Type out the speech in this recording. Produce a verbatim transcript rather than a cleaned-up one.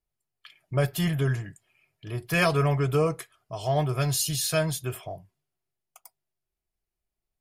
Mathilde lut: Les terres de Languedoc rendent vingt-six cents de francs.